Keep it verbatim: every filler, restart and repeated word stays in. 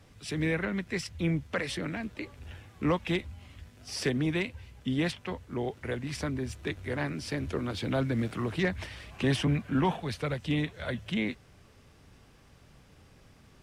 Se mide, realmente es impresionante lo que se mide, y esto lo realizan desde este gran Centro Nacional de Meteorología, que es un lujo estar aquí, aquí